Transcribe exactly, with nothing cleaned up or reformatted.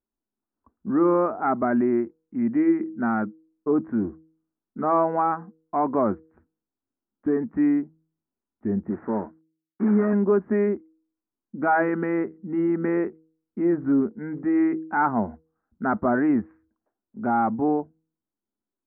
ruo abalị iri na otu n'ọnwa Ọgọst twenty twenty-four. Ihe ngosi ga-eme n'ime izu ndị ahụ na Paris ga-abụ